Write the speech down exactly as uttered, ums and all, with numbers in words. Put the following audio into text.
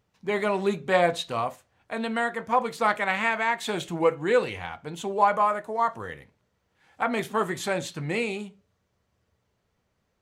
they're going to leak bad stuff, and the American public's not going to have access to what really happened, so why bother cooperating? That makes perfect sense to me.